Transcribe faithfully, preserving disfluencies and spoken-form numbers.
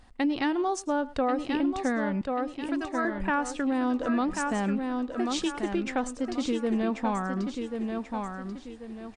And the animals loved Dorothy in turn, Dorothy for the word passed around amongst them that she could be trusted to do them no harm.